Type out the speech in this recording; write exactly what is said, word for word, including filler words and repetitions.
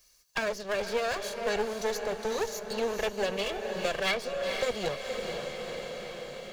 Es regeix per uns estatuts i un reglament de règim interior.